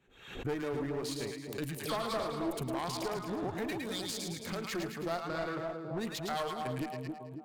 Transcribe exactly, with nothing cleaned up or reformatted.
They know real estate. If you've thought about a move to Moscow or anywhere else in the country for that matter, reach out and get